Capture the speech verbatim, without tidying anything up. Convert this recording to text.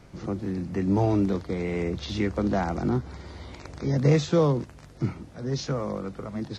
del, del mondo che ci circondava, no? E adesso, adesso naturalmente